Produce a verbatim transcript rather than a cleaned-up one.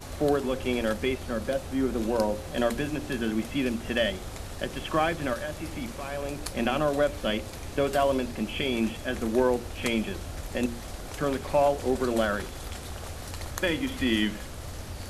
forward-looking and are based on our best view of the world and our businesses as we see them today. As described in our S E C filings and on our website, those elements can change as the world changes. And turn the call over to Larry. Thank you, Steve.